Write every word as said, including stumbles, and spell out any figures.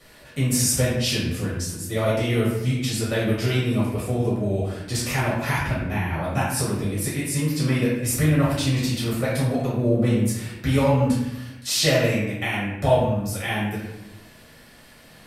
in suspension, for instance. The idea of futures that they were dreaming of before the war just cannot happen now, and that sort of thing. It's, it seems to me that it's been an opportunity to reflect on what the war means beyond shelling and bombs and